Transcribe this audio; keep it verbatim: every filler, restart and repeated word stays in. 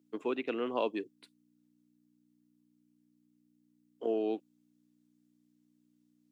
من فوق دي كان لونها ابيض و